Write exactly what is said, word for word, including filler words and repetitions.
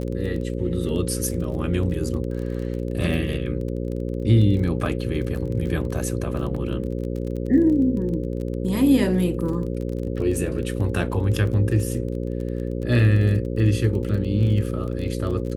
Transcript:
é, tipo, dos outros, assim, não é meu mesmo. É, e meu pai que veio me perguntar se eu tava namorando. Hum, e aí, amigo? Pois é, vou te contar como que aconteceu. É, ele chegou pra mim e falou, a gente tava